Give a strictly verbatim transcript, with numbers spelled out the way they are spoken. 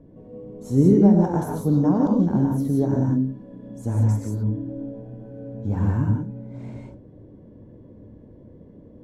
Silberne Astronautenanzüge an, sagst du. Ja,